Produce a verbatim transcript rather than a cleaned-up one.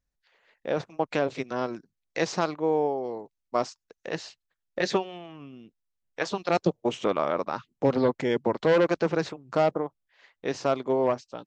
Es como que al final es algo, bas- es, es un, es un trato justo, la verdad. Por lo que, por todo lo que te ofrece un carro, es algo bastante